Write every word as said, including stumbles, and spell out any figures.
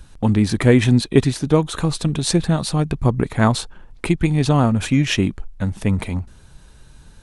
On these occasions, it is the dog's custom to sit outside the public house, keeping his eye on a few sheep and thinking.